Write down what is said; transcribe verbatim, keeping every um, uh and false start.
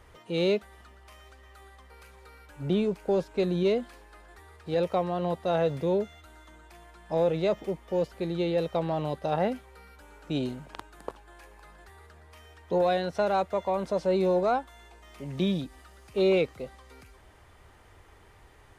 एक डी उपकोष के लिए यल का मान होता है दो और एफ उपकोष के लिए यल का मान होता है तीन। तो आंसर आपका कौन सा सही होगा? डी एक।